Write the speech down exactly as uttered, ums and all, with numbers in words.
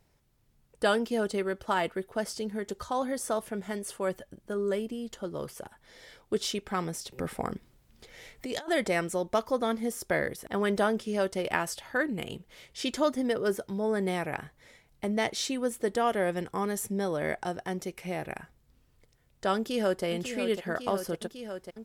Don Quixote replied, requesting her to call herself from henceforth the Lady Tolosa, which she promised to perform. The other damsel buckled on his spurs, and when Don Quixote asked her name, she told him it was Molinera, and that she was the daughter of an honest miller of Antequera. Don Quixote entreated her also to